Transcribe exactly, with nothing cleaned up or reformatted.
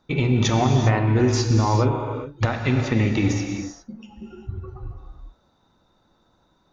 in John Banville's novel "The Infinities".